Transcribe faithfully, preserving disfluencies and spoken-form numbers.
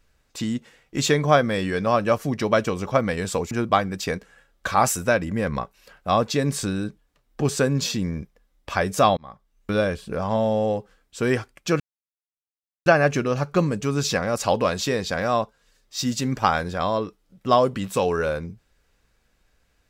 提一千块美元的话，你就要付九百九十块美元手续，就是把你的钱卡死在里面嘛。然后坚持不申请牌照嘛，对不对？然后所以就让人家觉得他根本就是想要炒短线，想要吸金盘，想要捞一笔走人。